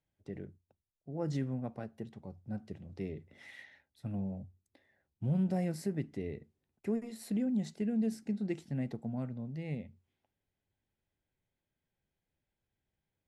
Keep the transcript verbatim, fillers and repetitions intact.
てる。ここは自分がやっぱやってるとかなってるので、その、問題をすべて共有するようにはしてるんですけど、できてないとこもあるので、